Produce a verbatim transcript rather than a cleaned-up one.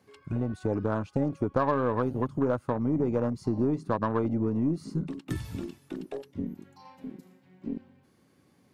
Allez, monsieur Albert Einstein, tu veux pas re re retrouver la formule égale M C deux, histoire d'envoyer du bonus?